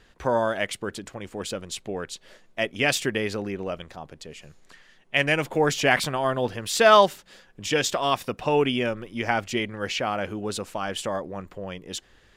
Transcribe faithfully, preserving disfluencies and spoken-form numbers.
per our experts at twenty-four seven Sports, at yesterday's Elite eleven competition. And then, of course, Jackson Arnold himself, just off the podium, you have Jaden Rashada, who was a five-star at one point, is